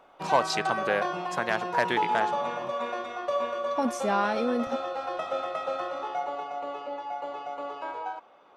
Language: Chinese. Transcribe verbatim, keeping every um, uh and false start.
好奇他们在参加派对里干什么吗？好奇啊，因为他